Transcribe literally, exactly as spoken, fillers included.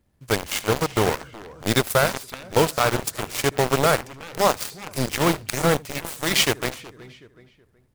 Then chill the door. Need it fast? Most items can ship overnight. Plus, enjoy guaranteed free shipping